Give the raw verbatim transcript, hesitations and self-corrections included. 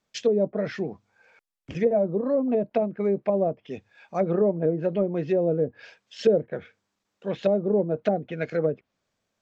что я прошу. Две огромные танковые палатки. Огромные. Из одной мы сделали церковь. Просто огромные танки накрывать.